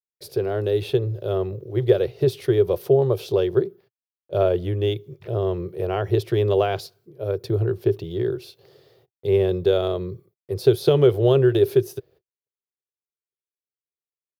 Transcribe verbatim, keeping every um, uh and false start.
in our nation. Um, we've got a history of a form of slavery, uh, unique um, in our history in the last uh, two hundred fifty years. And um, and so some have wondered if it's the